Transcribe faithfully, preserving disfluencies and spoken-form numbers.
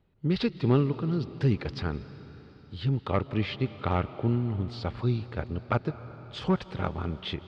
مےٚ چھِ تِمن لوٗکن ہٕنٛز دٕے گژھان یِم کارپوریشنٕکۍ کارکُن ہُند صفٲیی کرنہٕ پتہٕ ژھۄٹھ تراوان چھِ۔